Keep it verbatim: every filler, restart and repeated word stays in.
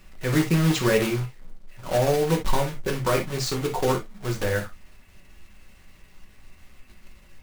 Everything was ready, and all the pomp and brightness of the court was there.